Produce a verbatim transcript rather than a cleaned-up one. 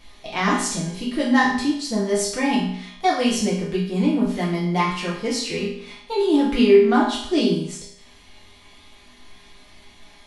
I asked him if he could not teach them this spring, at least make a beginning with them in natural history, and he appeared much pleased.